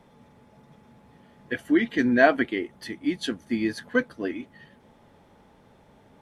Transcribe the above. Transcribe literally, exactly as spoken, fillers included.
If we can navigate to each of these quickly